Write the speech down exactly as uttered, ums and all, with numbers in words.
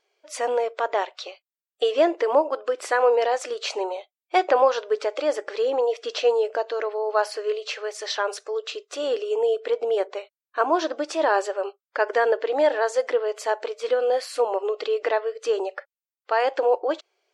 ценные подарки. Ивенты могут быть самыми различными. Это может быть отрезок времени, в течение которого у вас увеличивается шанс получить те или иные предметы. А может быть и разовым, когда, например, разыгрывается определенная сумма внутриигровых денег. Поэтому очень